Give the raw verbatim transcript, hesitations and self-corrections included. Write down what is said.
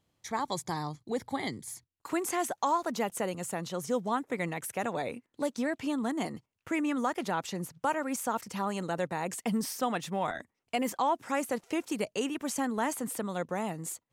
Travel style with Quince. Quince has all the jet-setting essentials you'll want for your next getaway, like European linen, premium luggage options, buttery soft Italian leather bags, and so much more. And is all priced at fifty to eighty percent less than similar brands.